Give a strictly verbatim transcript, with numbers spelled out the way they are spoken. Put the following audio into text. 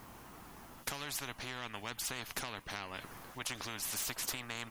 Colors that appear on the WebSafe color palette, which includes the sixteen named